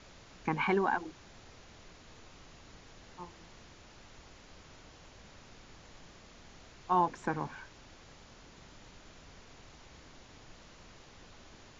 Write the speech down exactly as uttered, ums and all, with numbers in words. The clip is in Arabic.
كان حلو قوي. اه. آه، بصراحة.